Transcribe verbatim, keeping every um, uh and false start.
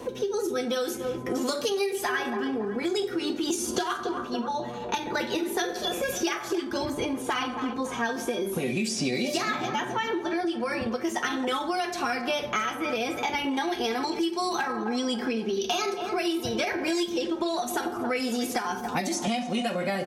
people's windows, looking inside, being really creepy, stalking people, and like in some cases he actually goes inside people's houses. Wait, are you serious? Yeah, and that's why I'm literally worried, because I know we're a target as it is, and I know animal people are really creepy and crazy. They're really capable of some crazy stuff. I just can't believe that we're gonna